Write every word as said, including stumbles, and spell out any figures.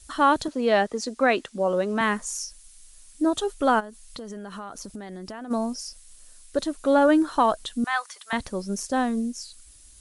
The heart of the earth is a great wallowing mass, not of blood, as in the hearts of men and animals, but of glowing hot, melted metals and stones.